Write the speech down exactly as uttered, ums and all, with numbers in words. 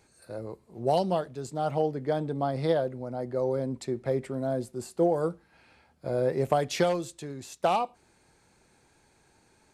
Uh, Walmart does not hold a gun to my head when I go in to patronize the store. Uh, if I chose to stop